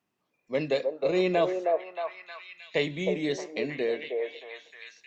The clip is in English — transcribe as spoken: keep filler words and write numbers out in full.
When the reign of Tiberius ended,